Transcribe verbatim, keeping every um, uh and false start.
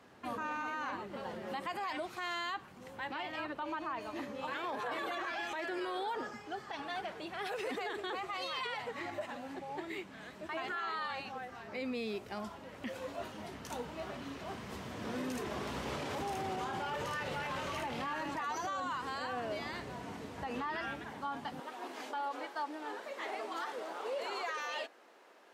ค่ะนะคะจะถ่ายรูปครับไม่เอไม่ต้องมาถ่ายกับเอ้าไปตรงนู้นลูกแต่งหน้าแต่ตีห้าไม่ใครถ่ายถ่ายไม่มีอีกเอาแต่งหน้าเช้าแล้วอ่ะฮะแต่งหน้าแล้วตอนเติมไม่เติมใช่ไหม